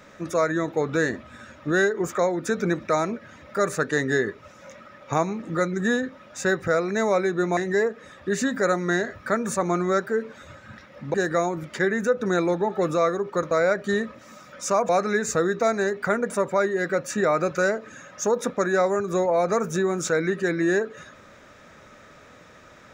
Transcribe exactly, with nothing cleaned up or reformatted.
कर्मचारियों को दें, वे उसका उचित निपटान कर सकेंगे। हम गंदगी से फैलने वाली बीमारियाँ, इसी क्रम में खंड समन्वयक के गांव खेड़ीजट में लोगों को जागरूक करता है कि साफ बादली सविता ने खंड सफाई एक अच्छी आदत है, स्वच्छ पर्यावरण जो आदर्श जीवन शैली के लिए